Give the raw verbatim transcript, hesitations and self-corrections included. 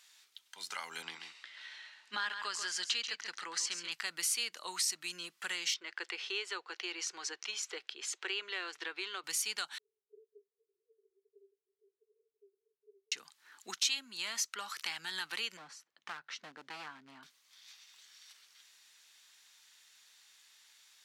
Pozdravljeni. Marko, za začetek te prosim nekaj besed o vsebini prejšnje kateheze, v kateri smo za tiste, ki spremljajo zdravilno besedo. V čem je sploh temeljna vrednost takšnega dejanja?